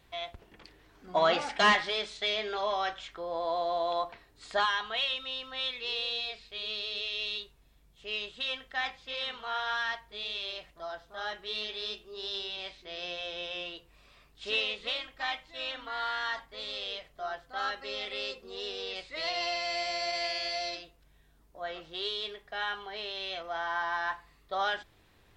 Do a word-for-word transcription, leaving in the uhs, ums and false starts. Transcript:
Ой, скажи, синочку, самий мій миліший, чи жінка, чи мати, хто ж тобі рідніший? Чи жінка, чи мати, хто ж тобі рідніший? Ой, жінка мила, то ж